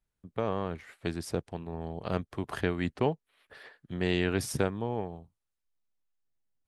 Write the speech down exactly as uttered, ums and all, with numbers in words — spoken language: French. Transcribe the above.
Pas, hein, je faisais ça pendant à peu près huit ans, mais récemment,